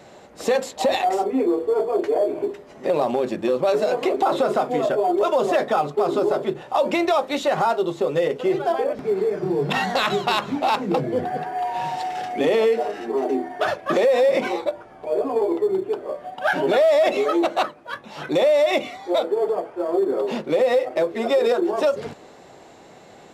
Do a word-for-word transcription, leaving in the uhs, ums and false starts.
Sets checks. Amigo, foi Rogério. Pelo amor de Deus, mas uh, quem passou essa ficha? Foi você, Carlos, que passou essa ficha. Alguém deu a ficha errada do seu Ney aqui. Ney. Ney. Ney. Ney. Ney. É o Figueiredo.